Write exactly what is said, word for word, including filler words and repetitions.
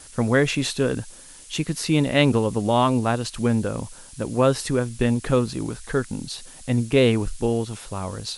From where she stood, she could see an angle of the long latticed window that was to have been cozy with curtains and gay with bowls of flowers.